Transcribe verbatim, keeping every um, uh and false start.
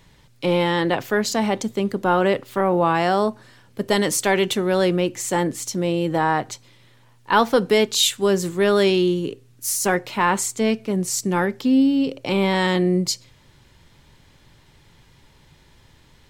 And at first I had to think about it for a while, but then it started to really make sense to me that Alpha Bitch was really sarcastic and snarky, and